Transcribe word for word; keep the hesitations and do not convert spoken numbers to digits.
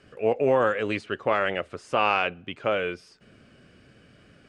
or, or at least requiring a facade because